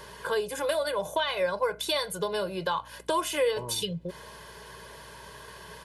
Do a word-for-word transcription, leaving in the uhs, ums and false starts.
可以，就是没有那种坏人或者骗子都没有遇到，都是挺不。